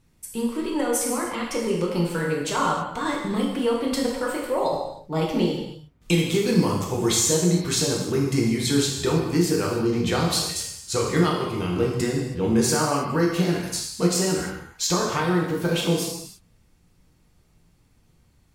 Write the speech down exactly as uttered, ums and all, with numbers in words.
including those who aren't actively looking for a new job, but might be open to the perfect role, like me. In a given month, over seventy percent of LinkedIn users don't visit other leading job sites. So if you're not looking on LinkedIn, you'll miss out on great candidates, like Sandra. Start hiring professionals